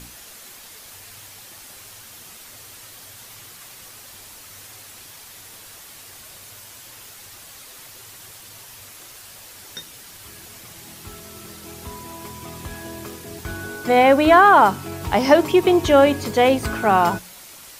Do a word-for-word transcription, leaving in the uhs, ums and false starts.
There we are! I hope you've enjoyed today's craft.